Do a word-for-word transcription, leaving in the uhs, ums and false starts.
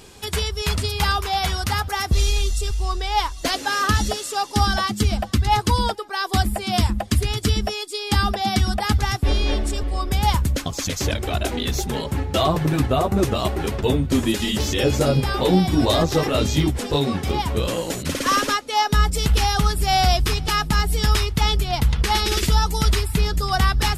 Dividir ao meio, dá pra vinte comer. dez barras de chocolate, pergunto pra você. Se dividir ao meio, dá pra vinte comer. Acesse agora mesmo w w w ponto d j cesar ponto asa brasil ponto com. A matemática eu usei, fica fácil entender. Tem um jogo de cintura, peça